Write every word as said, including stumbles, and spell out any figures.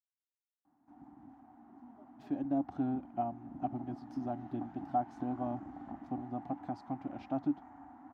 für Ende April, ähm, aber mir sozusagen den Betrag selber von unserem Podcast-Konto erstattet.